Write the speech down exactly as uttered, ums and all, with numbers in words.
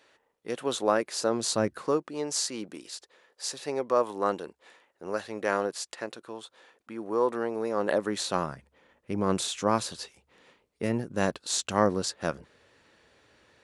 It was like some cyclopean sea beast sitting above London and letting down its tentacles bewilderingly on every side, a monstrosity in that starless heaven.